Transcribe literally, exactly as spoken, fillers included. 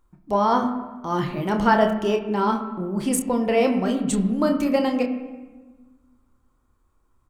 ಅಪ್ಪಾ! ಆ ಹೆಣಭಾರದ್ ಕೇಕ್‌ನ ಊಹಿಸ್ಕೊಂಡ್ರೇ ಮೈ ಜುಮ್ಮಂತಿದೆ ನಂಗೆ.